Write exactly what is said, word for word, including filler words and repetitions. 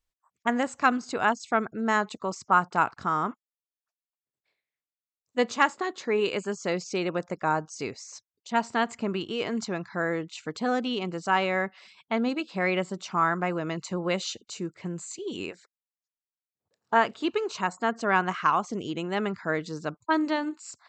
And this comes to us from magical spot dot com. The chestnut tree is associated with the god Zeus. Chestnuts can be eaten to encourage fertility and desire, and may be carried as a charm by women to wish to conceive. Uh, keeping chestnuts around the house and eating them encourages abundance,